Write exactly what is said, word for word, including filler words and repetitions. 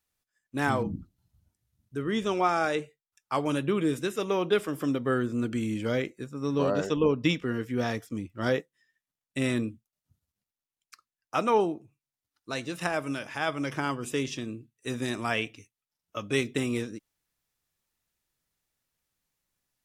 Now, mm. the reason why I want to do this, this is a little different from the birds and the bees, right? This is a little, right. this is a little deeper, if you ask me, right? And I know, like, just having a having a conversation isn't like a big thing. Is